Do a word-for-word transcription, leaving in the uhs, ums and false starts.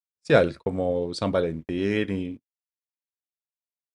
especial, como San Valentín y...